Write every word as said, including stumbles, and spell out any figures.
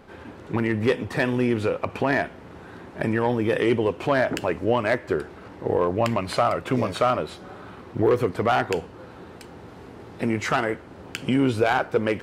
when you're getting ten leaves a, a plant, and you're only able to plant like one hectare or one Monsanto or two yeah. Monsantos worth of tobacco, and you're trying to use that to make